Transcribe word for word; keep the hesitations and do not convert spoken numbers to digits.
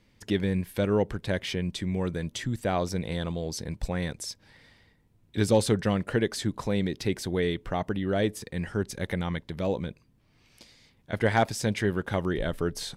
It's given federal protection to more than two thousand animals and plants. It has also drawn critics who claim it takes away property rights and hurts economic development. After half a century of recovery efforts,